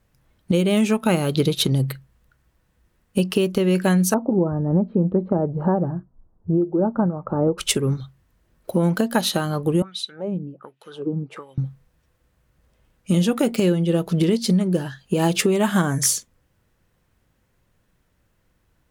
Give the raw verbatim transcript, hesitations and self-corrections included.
reero enjoka yagira ekiniga eketebeekanisa kurwana n'ekintu ekyagihara yigura akanwa kaayo kukiruma kwonka ekashanga guri omusumeeni ogukozirwe omu kyoma. Enjoka ekeyongyera kugira ekiniga yacwera ahansi.